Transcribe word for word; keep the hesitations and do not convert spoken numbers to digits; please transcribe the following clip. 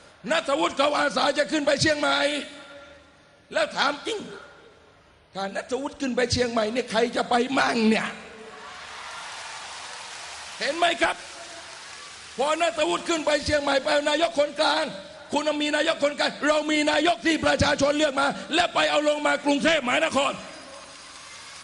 นัทวุฒิเขาอาสาจะขึ้นไปเชียงใหม่แล้วถามจริงถ้านัทวุฒิขึ้นไปเชียงใหม่เนี่ยใครจะไปมั่งเนี่ยเห็นไหมครับพอนัทวุฒิขึ้นไปเชียงใหม่ไปนายกคนกลางคุณมีนายกคนกลางเรามีนายกที่ประชาชนเลือกมาและไปเอาลงมากรุงเทพมหานคร